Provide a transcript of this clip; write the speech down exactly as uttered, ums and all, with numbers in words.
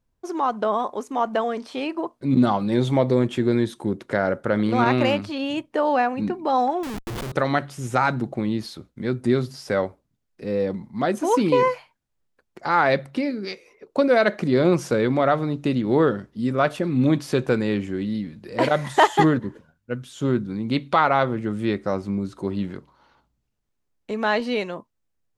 Os modão, os modão antigo? Não, nem os modão antigos eu não escuto, cara. Pra mim Não não. acredito, é muito bom. Tô traumatizado com isso. Meu Deus do céu. É, mas Por quê? assim, ah, é porque eh, quando eu era criança, eu morava no interior e lá tinha muito sertanejo e era absurdo, cara. Era absurdo. Ninguém parava de ouvir aquelas músicas horríveis. Imagino.